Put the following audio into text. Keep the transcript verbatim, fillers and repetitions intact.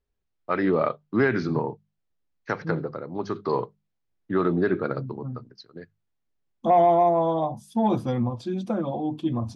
あるいはウェールズのキャピタルだからもうちょっといろいろ見れるかなと思ったんですよね。ああ、そうですね。街自体は大きい街